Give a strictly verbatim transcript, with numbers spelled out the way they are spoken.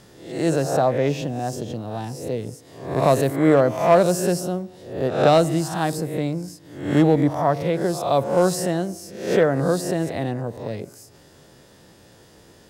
is a salvation message in the last days. Because if we are a part of a system that does these types of things, we will be partakers of her sins, share in her sins and in her plagues.